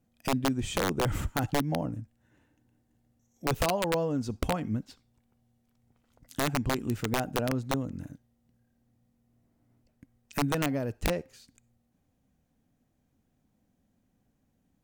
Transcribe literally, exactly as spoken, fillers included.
and do the show there Friday morning. With all of Roland's appointments, I completely forgot that I was doing that. And then I got a text